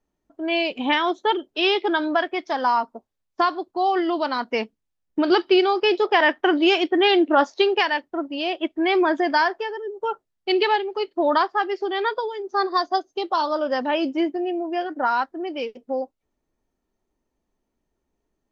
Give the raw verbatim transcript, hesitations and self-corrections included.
अपने हैं उसका एक नंबर के चालाक, सबको उल्लू बनाते। मतलब तीनों के जो कैरेक्टर दिए, इतने इंटरेस्टिंग कैरेक्टर दिए, इतने मजेदार कि अगर इनको इनके बारे में कोई थोड़ा सा भी सुने ना तो वो इंसान हंस हंस के पागल हो जाए भाई। जिस दिन ये मूवी अगर रात में देखो।